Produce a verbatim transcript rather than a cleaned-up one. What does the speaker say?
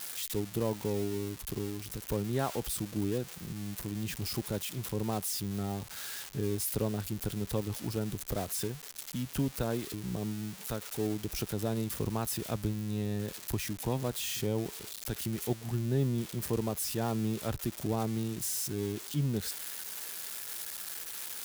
tą drogą, którą, że tak powiem, ja obsługuję. Powinniśmy szukać informacji na stronach internetowych urzędów pracy i tutaj mam taką do przekazania informację, aby nie posiłkować się takimi ogólnymi informacjami, artykułami z innych